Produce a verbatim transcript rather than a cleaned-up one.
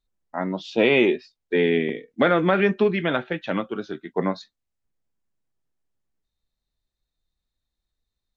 Ah, no sé, este, bueno, más bien tú dime la fecha, ¿no? Tú eres el que conoce.